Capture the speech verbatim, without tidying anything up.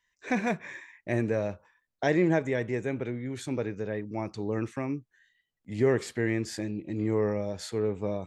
And uh, I didn't even have the idea then, but you were somebody that I want to learn from. Your experience and, and your uh, sort of uh,